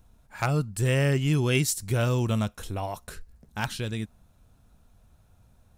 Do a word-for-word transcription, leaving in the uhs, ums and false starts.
How dare you waste gold on a clock? Actually, I think it